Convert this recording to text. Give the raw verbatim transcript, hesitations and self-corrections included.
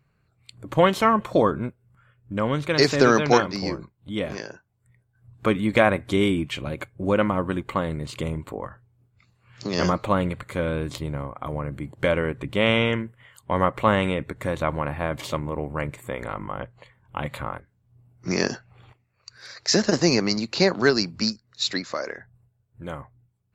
The points are important. No one's going to say they're, they're important not to important. You. Yeah. yeah. But you got to gauge, like, what am I really playing this game for? Yeah. Am I playing it because, you know, I want to be better at the game? Or am I playing it because I want to have some little rank thing on my icon? Yeah. Because that's the thing, I mean, you can't really beat Street Fighter. No.